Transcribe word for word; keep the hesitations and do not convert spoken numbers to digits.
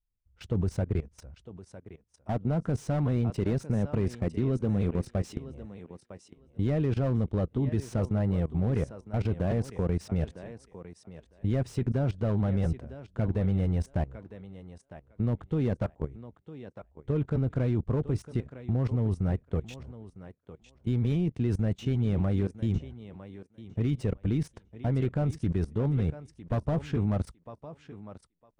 чтобы согреться, чтобы согреться. Однако самое интересное Однако происходило до моего спасения. До моего спасения. Я лежал на плоту Я без сознания в море, ожидая скорой смерти. Ожидая скорой смерти. Я всегда ждал момента, всегда ждал когда, меня не станет. когда меня не станет. Но кто я такой? Но кто я такой? Только на краю пропасти на краю можно, пропасти узнать точно. можно узнать точно. Имеет ли значение мое имя? Мое имя? Ритер Плист, американский бездомный, попавший в морскую